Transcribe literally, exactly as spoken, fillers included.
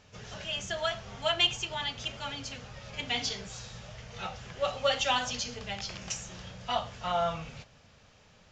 Okay, so what, what makes you want to keep going to conventions? Oh. What, what draws you to conventions? Oh, um...